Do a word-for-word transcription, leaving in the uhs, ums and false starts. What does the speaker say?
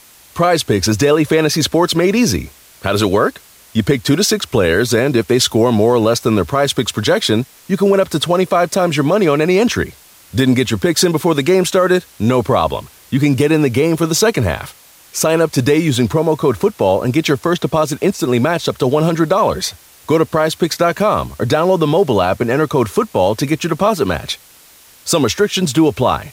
PrizePicks is daily fantasy sports made easy. How does it work? You pick two to six players, and if they score more or less than their PrizePicks projection, you can win up to twenty-five times your money on any entry. Didn't get your picks in before the game started? No problem. You can get in the game for the second half. Sign up today using promo code FOOTBALL and get your first deposit instantly matched up to one hundred dollars. Go to prize picks dot com or download the mobile app and enter code FOOTBALL to get your deposit match. Some restrictions do apply.